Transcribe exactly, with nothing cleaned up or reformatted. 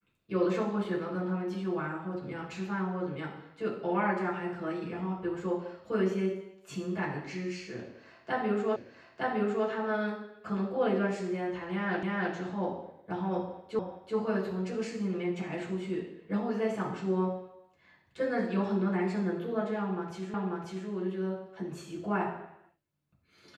有的时候会选择跟他们继续玩或者怎么样，吃饭或者怎么样，就偶尔这样还可以。然后比如说会有一些情感的支持，但比如说但比如说他们可能过了一段时间谈恋爱了，恋爱了之后，然后就就会从这个事情里面摘出去。然后我就在想说，真的有很多男生能做到这样吗？其实这样吗？其实我就觉得很奇怪。